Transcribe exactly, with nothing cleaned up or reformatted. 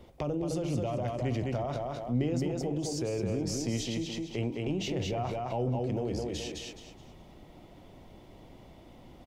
para nos ajudar a acreditar, mesmo quando o cérebro insiste em enxergar algo que não existe.